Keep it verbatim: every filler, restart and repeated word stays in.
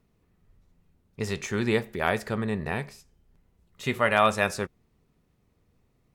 Is it true the F B I is coming in next? Chief Ardalis answered,